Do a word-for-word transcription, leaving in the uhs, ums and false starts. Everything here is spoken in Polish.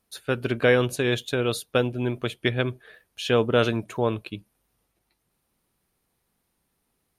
swe drgające jeszcze rozpędnym pośpiechem przeobrażeń członki.